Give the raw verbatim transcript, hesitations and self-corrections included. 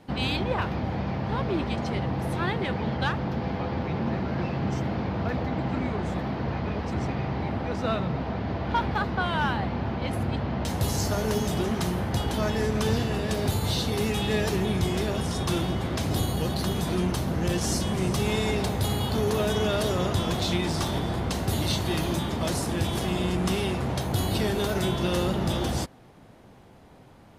Değil ya. Tabii geçerim. Sana ne bundan? Bak benimle böyle konuşma. Kalbimi kırıyorsun. Yoksa senin göz ağrına. Ha ha ha. Eski. Sarıldım kaleme, şiirler yazdım. Oturdum resmini duvara çizdim. İşlerim hasretini kenarda